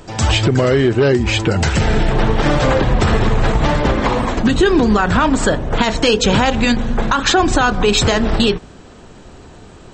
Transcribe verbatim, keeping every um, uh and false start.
İctimai rəy istəmir. Bütün bunlar hamısı həftə içi hər gün axşam saat beşdən yeddi.